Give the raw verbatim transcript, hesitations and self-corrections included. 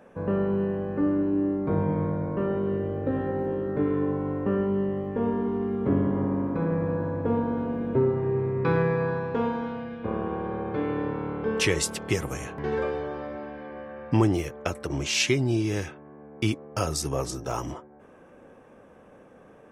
Часть первая. Мне отмщение и аз воздам.